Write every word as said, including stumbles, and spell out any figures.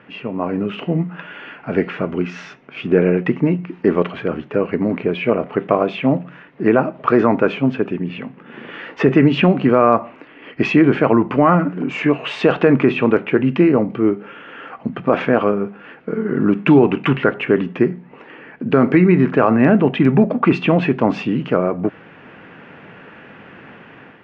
Sur Mare Nostrum, avec Fabrice, fidèle à la technique, et votre serviteur Raymond qui assure la préparation et la présentation de cette émission. Cette émission qui va essayer de faire le point sur certaines questions d'actualité. On peut, on peut pas faire euh, le tour de toute l'actualité d'un pays méditerranéen dont il est beaucoup question ces temps-ci, qui a beaucoup